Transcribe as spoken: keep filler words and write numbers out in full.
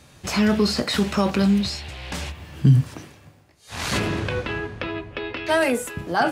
Terrible sexual problems. Hmm. Chloe's lovely.